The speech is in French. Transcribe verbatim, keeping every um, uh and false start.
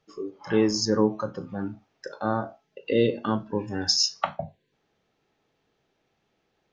treize zéro quatre-vingt-un est en province.